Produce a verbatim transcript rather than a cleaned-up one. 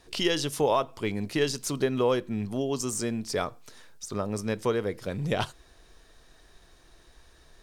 Kirche vor Ort bringen, Kirche zu den Leuten, wo sie sind, ja. Solange sie nicht vor dir wegrennen, ja.